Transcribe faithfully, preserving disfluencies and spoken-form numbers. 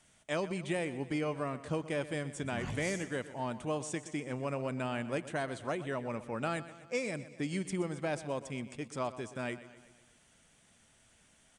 L B J will be over on Coke F M tonight. Nice. Vandergrift on twelve sixty and one oh one point nine. Lake Travis right here on one oh four point nine. And the U T women's basketball team kicks off this night